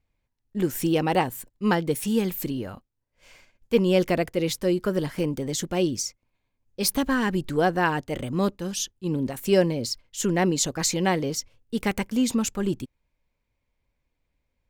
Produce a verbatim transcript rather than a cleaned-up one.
Lucía Maraz maldecía el frío. Tenía el carácter estoico de la gente de su país. Estaba habituada a terremotos, inundaciones, tsunamis ocasionales y cataclismos políticos.